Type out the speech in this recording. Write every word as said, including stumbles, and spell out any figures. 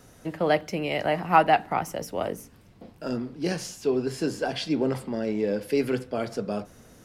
and collecting it, like how that process was. Um, yes, so this is actually one of my uh, favorite parts about